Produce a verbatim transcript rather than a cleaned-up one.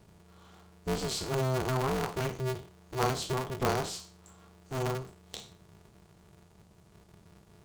This is uh, a way of making nice smoky glass. Um,